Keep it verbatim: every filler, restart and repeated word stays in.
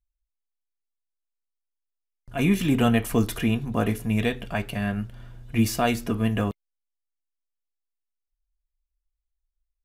I usually run it full screen, but if needed, I can resize the window.